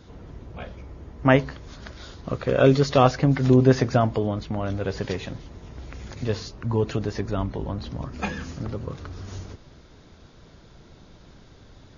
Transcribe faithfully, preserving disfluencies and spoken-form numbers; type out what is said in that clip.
Mike. Mike? Okay, I'll just ask him to do this example once more in the recitation. Just go through this example once more in the book.